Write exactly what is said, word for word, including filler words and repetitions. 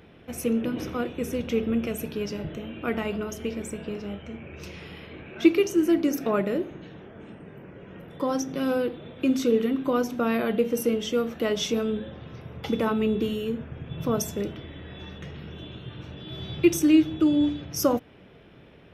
Symptoms और इसे treatment कैसे किए जाते हैं और डायग्नोस भी कैसे किए जाते हैं। Rickets is a disorder caused uh, in children caused by a deficiency of calcium, vitamin D, phosphate. It's lead to soft